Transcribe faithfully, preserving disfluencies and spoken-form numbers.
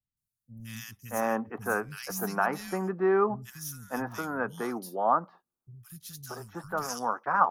And it's a it's a nice thing to do, and it's something that they want, but it just doesn't work out.